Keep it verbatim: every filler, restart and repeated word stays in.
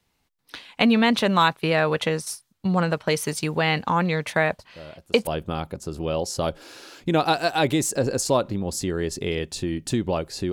And you mentioned Latvia, which is one of the places you went on your trip. Uh, at the it's- slave markets as well. So, you know, I, I guess a, a slightly more serious air to two blokes who